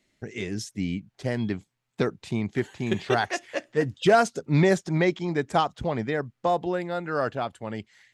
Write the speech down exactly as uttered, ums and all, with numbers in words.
is the ten to thirteen, fifteen tracks that just missed making the top twenty. They're bubbling under our top twenty.